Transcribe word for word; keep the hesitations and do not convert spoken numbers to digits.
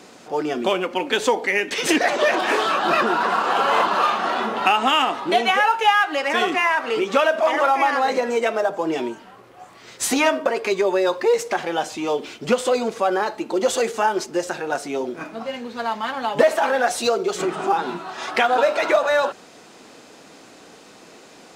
Pone a mí. Coño, ¿por qué soquete? Ajá. Eh, déjalo que hable, déjalo sí. que hable. Ni yo le pongo déjalo la mano a ella, ni ella me la pone a mí. Siempre que yo veo que esta relación, yo soy un fanático, yo soy fan de esa relación. No tienen que usar la mano, la boca. De esa relación yo soy fan. Cada vez que yo veo